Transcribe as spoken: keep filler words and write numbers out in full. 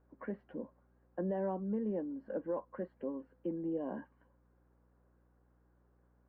crystal, and there are millions of rock crystals in the Earth.